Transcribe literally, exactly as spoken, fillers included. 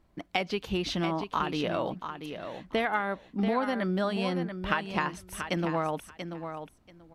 Educational, educational audio. audio. There are more there than a million, more than a million podcasts, podcasts in the world. In the world. In the world.